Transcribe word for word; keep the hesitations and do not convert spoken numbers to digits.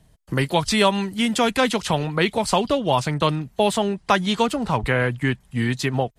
美國之音現在繼續從美國首都華盛頓播送第二個鐘頭嘅粵語節目。